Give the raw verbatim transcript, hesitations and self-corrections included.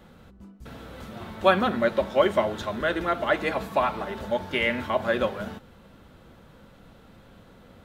喂，乜唔係毒海浮沉咩？點解擺幾盒法泥同個鏡盒喺度嘅？